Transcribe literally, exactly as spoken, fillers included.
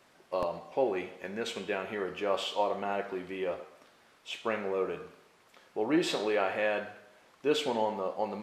um, pulley, and this one down here adjusts automatically via spring-loaded. Well, recently I had this one on the on the